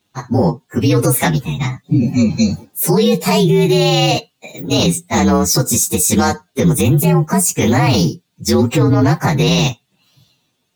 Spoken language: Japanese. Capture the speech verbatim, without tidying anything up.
あ、もう首落とすかみたいな。うんうんうん、そういう待遇で、ね、あの、処置してしまっても全然おかしくない状況の中で、